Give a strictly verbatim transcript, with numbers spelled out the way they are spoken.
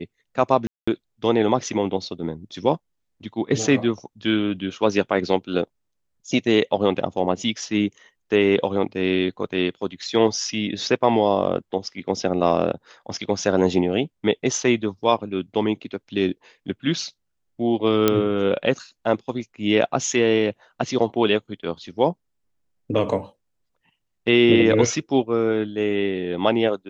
capable de donner le maximum dans ce domaine, tu vois? Du coup, essaye de, D'accord. de, de choisir, par exemple, si tu es orienté informatique, si tu es orienté côté production, si, je sais pas moi, dans ce qui concerne la, en ce qui concerne l'ingénierie, mais essaye de voir le domaine qui te plaît le plus pour Mm. euh, être un profil qui est assez attirant pour les recruteurs, tu vois? D'accord. Donc, Et je- aussi pour euh, les manières de,